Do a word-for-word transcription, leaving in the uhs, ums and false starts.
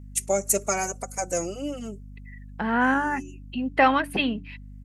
de porta separada para cada um. Ah, E então assim,